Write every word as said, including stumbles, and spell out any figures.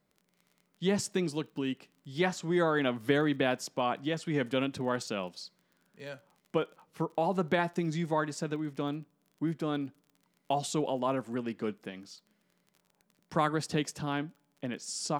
Yes, things look bleak. Yes, we are in a very bad spot. Yes, we have done it to ourselves. Yeah. But for all the bad things you've already said that we've done, we've done also a lot of really good things. Progress takes time, and it sucks.